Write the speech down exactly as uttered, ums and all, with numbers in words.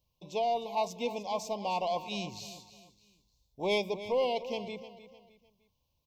Dajjal has given us a matter of ease, where the prayer can be